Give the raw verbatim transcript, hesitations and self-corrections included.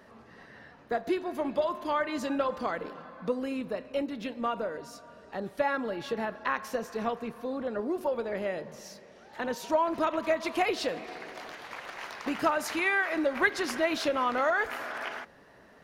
that people from both parties and no party believe that indigent mothers and families should have access to healthy food and a roof over their heads and a strong public education. Because here in the richest nation on earth,